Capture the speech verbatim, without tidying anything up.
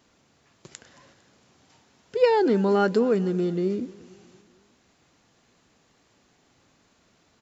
Пьяный молодой на мели.